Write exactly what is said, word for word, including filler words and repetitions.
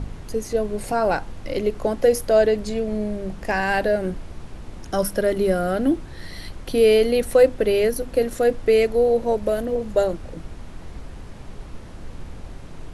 Não sei se já ouviu falar. Ele conta a história de um cara australiano que ele foi preso, que ele foi pego roubando o banco.